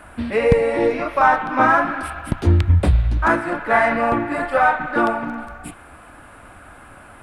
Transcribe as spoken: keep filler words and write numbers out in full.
Hey, you fat man, as you climb up, you drop down.